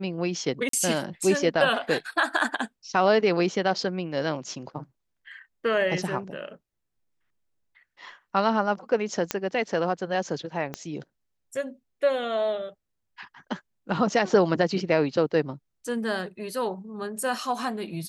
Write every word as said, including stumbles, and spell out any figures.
命危险，危险、呃、威胁到，对，少了一点威胁到生命的那种情况，对，还是好的。好了好了，不跟你扯这个，再扯的话真的要扯出太阳系了，真的。然后下次我们再继续聊宇宙，对吗？真的，宇宙，我们这浩瀚的宇